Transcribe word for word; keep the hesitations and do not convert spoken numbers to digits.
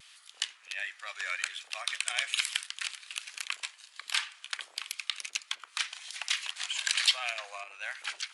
Yeah, you probably ought to use a pocket knife. Push the file out of there.